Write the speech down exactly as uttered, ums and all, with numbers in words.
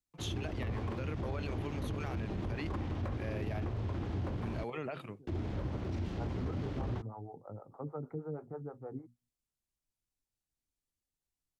ماتش لأ، يعني المدرب هو اللي المفروض مسؤول عن الفريق آآ يعني من أوله لآخره. بس برضه صعب ما هو آآ خسر كذا كذا فريق